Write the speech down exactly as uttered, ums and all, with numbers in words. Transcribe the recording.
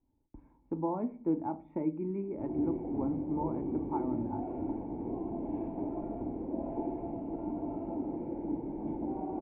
The boy stood up shakily and looked once more at the pyramid.